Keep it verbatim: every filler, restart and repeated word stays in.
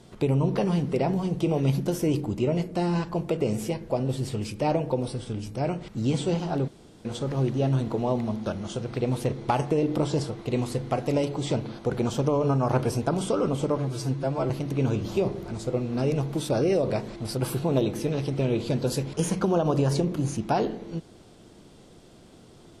pero nunca nos enteramos en qué momento se discutieron estas competencias, cuándo se solicitaron, cómo se solicitaron, y eso es a lo que nosotros hoy día nos incomoda un montón. Nosotros queremos ser parte del proceso, queremos ser parte de la discusión, porque nosotros no nos representamos solos, nosotros representamos a la gente que nos eligió, a nosotros nadie nos puso a dedo acá, nosotros fuimos a una elección y la gente nos eligió, entonces esa es como la motivación principal